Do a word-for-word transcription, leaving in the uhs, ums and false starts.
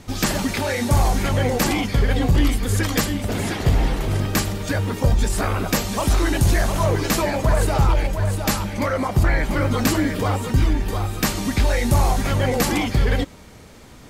We claim all M O B and M B's specific. Death before dishonor. I'm screaming death row, it's on the west side. Murder my friends, build a new block. We claim all M O B and